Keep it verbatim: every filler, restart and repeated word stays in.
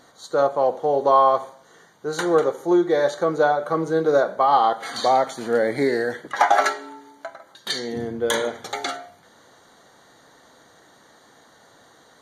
stuff all pulled off. This is where the flue gas comes out, comes into that box. The box is right here. And uh,